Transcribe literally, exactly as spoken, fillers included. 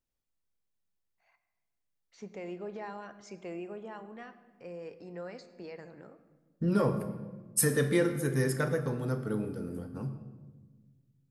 Si te digo ya, si te digo ya una eh, y no es, pierdo, ¿no? No, se te pierde, se te descarta como una pregunta nomás, ¿no?